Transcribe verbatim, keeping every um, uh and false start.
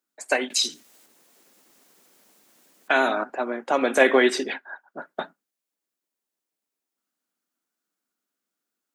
在一起。啊，他们他们在过一起。